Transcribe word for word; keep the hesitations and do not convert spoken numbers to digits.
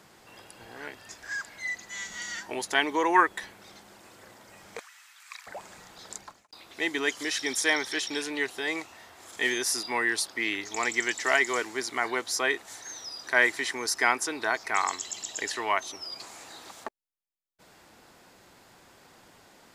Alright. Almost time to go to work. Maybe Lake Michigan salmon fishing isn't your thing. Maybe this is more your speed. Want to give it a try? Go ahead and visit my website, kayak fishing wisconsin dot com. Thanks for watching.